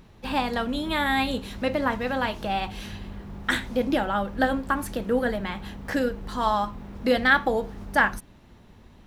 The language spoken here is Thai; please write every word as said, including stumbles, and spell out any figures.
แทนแล้วนี่ไงไม่เป็นไรไม่เป็นไรแกอ่ะเดี๋ยวเดี๋ยวเราเริ่มตั้งสเกจดูกันเลยไหมคือพอเดือนหน้าปุ๊บจาก